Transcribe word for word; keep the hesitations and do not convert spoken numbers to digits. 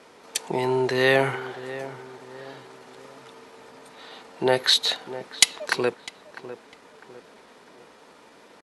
in there. Next, next clip, clip.